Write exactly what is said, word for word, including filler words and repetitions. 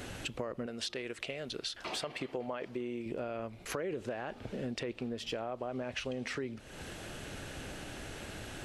department in the state of Kansas. Some people might be uh, afraid of that in taking this job. I'm actually intrigued.